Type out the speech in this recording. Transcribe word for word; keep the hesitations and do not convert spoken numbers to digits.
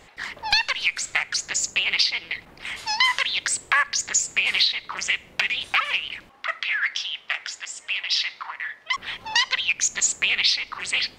Nobody expects the Spanish in... Nobody expects the Spanish Inquisition. Hey, prepare a key next the Spanish Inquisition. Nobody expects the Spanish Inquisition.